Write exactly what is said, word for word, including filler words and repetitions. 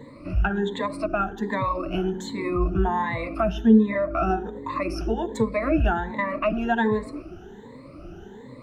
I was just about to go into my freshman year of high school, so very young, and I knew that I was